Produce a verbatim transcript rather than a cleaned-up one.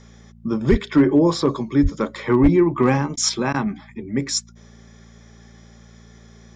The victory also completed a career Grand Slam in mixed.